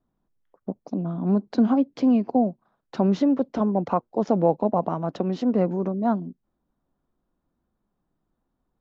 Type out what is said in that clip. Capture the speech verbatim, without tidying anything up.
그렇구나. 아무튼 화이팅이고 점심부터 한번 바꿔서 먹어봐봐. 아마 점심 배부르면